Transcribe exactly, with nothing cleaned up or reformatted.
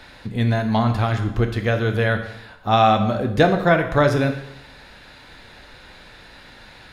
in that montage we put together there. Um, Democratic president